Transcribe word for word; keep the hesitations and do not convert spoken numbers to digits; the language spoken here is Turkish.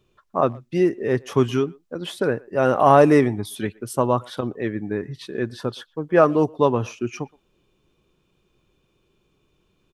Abi bir e, çocuğun ya düşünsene yani aile evinde sürekli sabah akşam evinde hiç e, dışarı çıkma bir anda okula başlıyor. Çok